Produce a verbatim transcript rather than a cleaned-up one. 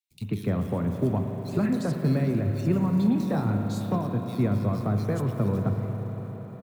kelpoinen kuva. Lähetä se meille ilman mitään staatetietoa tai perusteluita.